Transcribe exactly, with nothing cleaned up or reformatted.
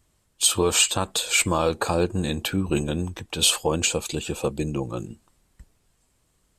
Zur Stadt Schmalkalden in Thüringen gibt es freundschaftliche Verbindungen.